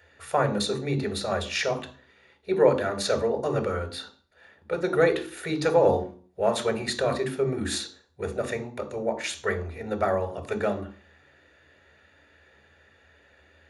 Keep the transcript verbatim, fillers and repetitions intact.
fineness of medium-sized shot, he brought down several other birds. But the great feat of all was when he started for moose with nothing but the watch spring in the barrel of the gun.